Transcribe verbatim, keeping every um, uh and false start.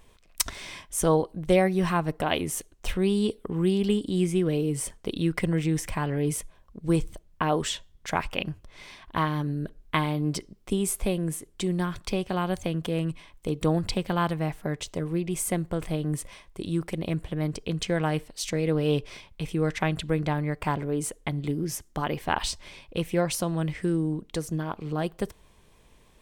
So there you have it, guys. Three really easy ways that you can reduce calories without tracking. Um, and these things do not take a lot of thinking. They don't take a lot of effort. They're really simple things that you can implement into your life straight away if you are trying to bring down your calories and lose body fat. If you're someone who does not like the